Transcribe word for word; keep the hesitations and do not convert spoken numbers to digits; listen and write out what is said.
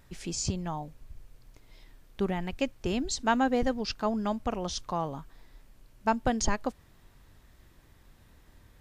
edifici nou. Durant aquest temps vam haver de buscar un nom per l'escola. Vam pensar que